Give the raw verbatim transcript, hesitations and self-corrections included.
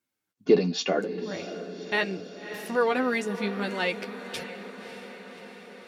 getting started. Right. And for whatever reason, if you've been like,